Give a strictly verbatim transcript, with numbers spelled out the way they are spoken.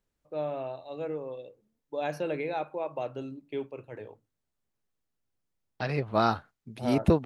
आपका अगर वो ऐसा लगेगा आपको आप बादल के ऊपर खड़े हो। अरे वाह, ये हाँ। तो